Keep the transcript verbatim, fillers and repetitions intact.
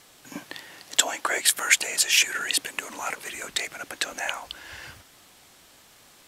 It's only Greg's first day as a shooter. He's been doing a lot of videotaping up until now.